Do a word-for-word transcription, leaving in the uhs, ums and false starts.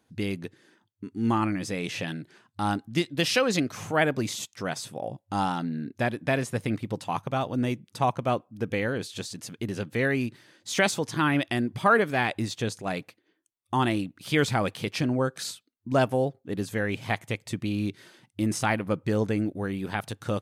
big modernization. Um, the, the show is incredibly stressful. Um, that that is the thing people talk about when they talk about The Bear. Is just it's it is a very stressful time, and part of that is just like on a here's how a kitchen works level. It is very hectic to be inside of a building where you have to cook